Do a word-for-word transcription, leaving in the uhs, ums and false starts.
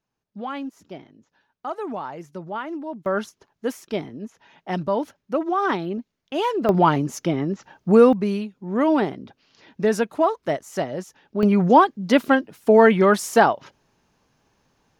wineskins. Otherwise, the wine will burst the skins, and both the wine and the wineskins will be ruined. There's a quote that says, when you want different for yourself,